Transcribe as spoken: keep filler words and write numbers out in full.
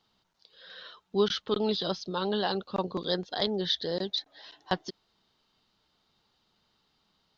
Ursprünglich aus Mangel an Konkurrenz eingestellt, hat sich